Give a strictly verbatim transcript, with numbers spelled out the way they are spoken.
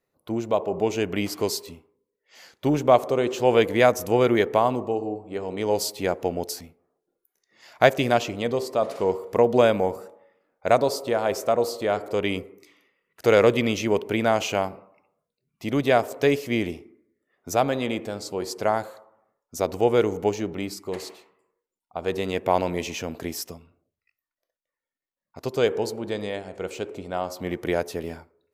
Túžba po Božej blízkosti. Túžba, v ktorej človek viac dôveruje Pánu Bohu, jeho milosti a pomoci. Aj v tých našich nedostatkoch, problémoch, radostiach aj starostiach, ktorý, ktoré rodinný život prináša, tí ľudia v tej chvíli zamenili ten svoj strach za dôveru v Božiu blízkosť a vedenie Pánom Ježišom Kristom. A toto je povzbudenie aj pre všetkých nás, milí priatelia.